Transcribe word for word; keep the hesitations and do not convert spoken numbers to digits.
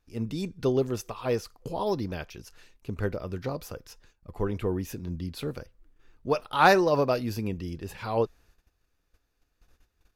Indeed delivers the highest quality matches compared to other job sites, according to a recent Indeed survey. What I love about using Indeed is how